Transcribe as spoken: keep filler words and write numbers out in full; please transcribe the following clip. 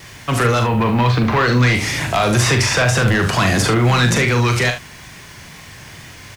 comfort level, but most importantly, uh, the success of your plan. So we want to take a look at